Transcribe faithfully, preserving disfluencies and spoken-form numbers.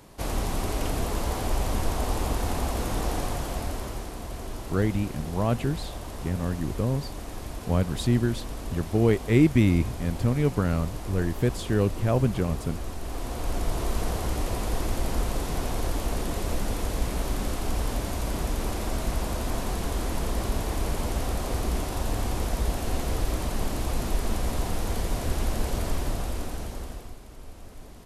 Brady and Rodgers. Can't argue with those. Wide receivers, your boy A B, Antonio Brown, Larry Fitzgerald, Calvin Johnson.